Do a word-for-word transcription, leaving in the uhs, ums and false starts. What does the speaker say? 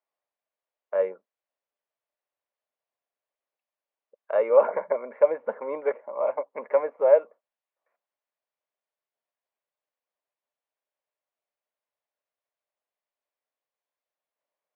أيوه. أيوه من خامس تخمين بك من خامس سؤال.